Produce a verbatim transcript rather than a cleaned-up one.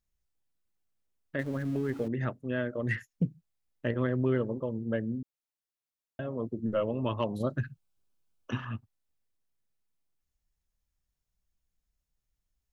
hai không hai không còn đi học nha, còn hai không hai không là vẫn còn mềm mà cuộc đời vẫn màu hồng á.